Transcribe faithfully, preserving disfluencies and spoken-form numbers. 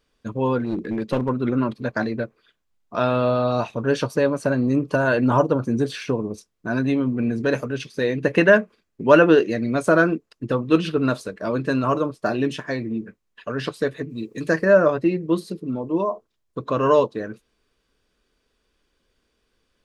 هو ال- الاطار برضو اللي انا قلت لك عليه ده. آه حريه شخصيه مثلا ان انت النهارده ما تنزلش الشغل بس، انا دي بالنسبه لي حريه شخصيه. انت كده ولا ب... يعني مثلا انت ما بتضرش غير نفسك، او انت النهارده ما تتعلمش حاجه جديده. حريه شخصيه في الحته دي، انت كده لو هتيجي تبص في الموضوع في القرارات يعني.